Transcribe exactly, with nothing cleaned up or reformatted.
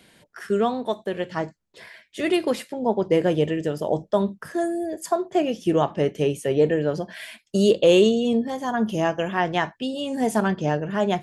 그런 것들을 다 줄이고 싶은 거고 내가 예를 들어서 어떤 큰 선택의 기로 앞에 돼 있어. 예를 들어서 이 A인 회사랑 계약을 하냐, B인 회사랑 계약을 하냐,